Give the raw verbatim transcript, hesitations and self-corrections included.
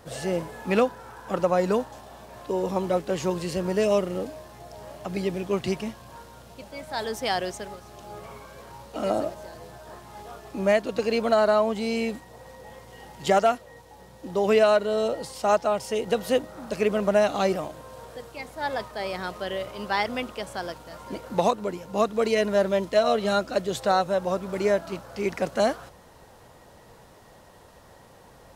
से मिलो और दवाई लो। तो हम डॉक्टर अशोक जी से मिले और अभी ये बिल्कुल ठीक है। कितने सालों से आ रहे हो सर हॉस्पिटल? मैं तो तकरीबन आ रहा हूँ जी ज़्यादा दो हज़ार सात आठ से, जब से तकरीबन बनाया आ ही रहा हूँ। सर कैसा लगता है यहाँ पर, एनवायरनमेंट कैसा लगता है? नहीं, बहुत बढ़िया, बहुत बढ़िया एनवायरनमेंट है और यहाँ का जो स्टाफ है बहुत भी बढ़िया ट्रीट करता है।